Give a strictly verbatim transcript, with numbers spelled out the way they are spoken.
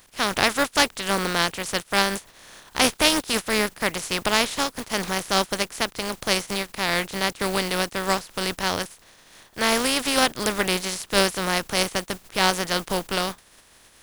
Count, I've reflected on the matter, said Franz. I thank you for your courtesy, but I shall content myself with accepting a place in your carriage and at your window at the Rospoli Palace, and I leave you at liberty to dispose of my place at the Piazza del Popolo.